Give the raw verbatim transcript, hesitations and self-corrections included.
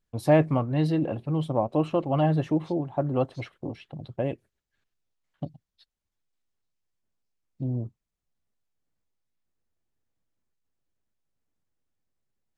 من ساعة ما نزل ألفين وسبعتاشر وأنا عايز أشوفه ولحد دلوقتي ما شفتوش، أنت متخيل؟ مم.